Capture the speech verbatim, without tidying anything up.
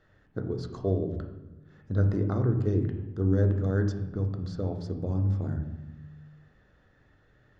It was cold, and at the outer gate the Red Guards had built themselves a bonfire.